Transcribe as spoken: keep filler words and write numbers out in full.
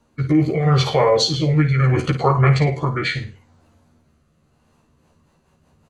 The booth owner's class is only given with departmental permission.